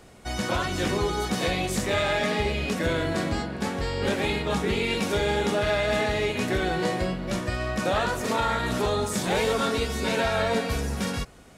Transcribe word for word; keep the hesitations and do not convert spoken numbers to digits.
Want je moet eens kijken, begint nog weer te lijken. Dat maakt ons helemaal niet meer uit.